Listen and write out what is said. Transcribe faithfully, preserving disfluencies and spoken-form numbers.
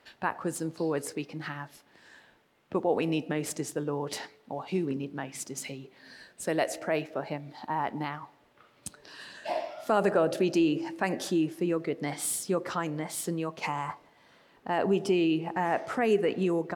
backwards and forwards we can have. But what we need most is the Lord, or who we need most is he. So let's pray for him uh, now. Father God, we do thank you for your goodness, your kindness and your care. Uh, we do uh, pray that you will